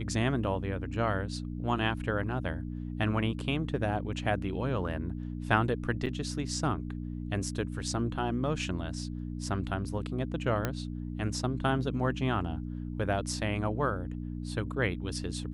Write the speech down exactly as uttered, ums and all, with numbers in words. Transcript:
examined all the other jars, one after another, and when he came to that which had the oil in, found it prodigiously sunk, and stood for some time motionless, sometimes looking at the jars, and sometimes at Morgiana, without saying a word, so great was his surprise.